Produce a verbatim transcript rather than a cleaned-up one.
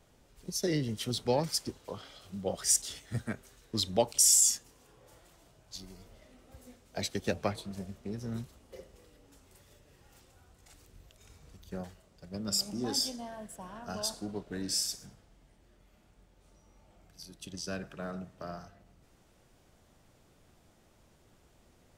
Isso aí, gente. Os bosques... Bosque. Os box. De... Acho que aqui é a parte de limpeza, né? Aqui, ó. Tá vendo as pias? As cubas para eles... eles utilizarem para limpar